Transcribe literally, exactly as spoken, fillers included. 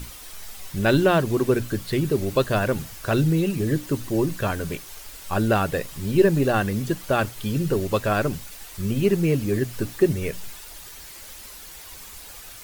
நல்லார் ஒருவருக்குச் செய்த உபகாரம் கல்மேல் எழுத்துப்போல் காணுமே அல்லாத ஈரமிலா நெஞ்சத்தார்க் ஈந்த உபகாரம் நீர்மேல் எழுத்துக்கு நேர்.